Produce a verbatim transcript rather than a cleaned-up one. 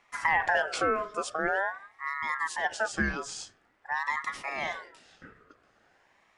Attention, this morning, this exercise will interfere.